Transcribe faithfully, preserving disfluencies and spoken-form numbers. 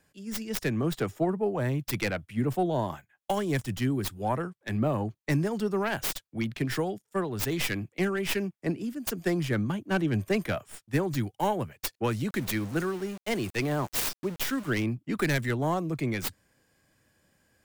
Easiest and most affordable way to get a beautiful lawn. All you have to do is water and mow, and they'll do the rest. Weed control, fertilization, aeration, and even some things you might not even think of. They'll do all of it, while you can do literally anything else. With TruGreen, you can have your lawn looking as